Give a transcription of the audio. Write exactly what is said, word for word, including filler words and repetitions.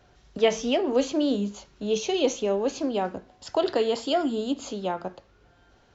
Я съел восемь яиц, еще я съел восемь ягод. Сколько я съел яиц и ягод?